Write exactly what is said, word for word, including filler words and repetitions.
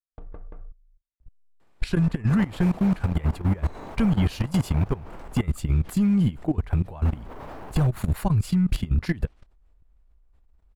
深圳瑞声工程研究院正以实际行动践行精益过程管理，交付放心品质的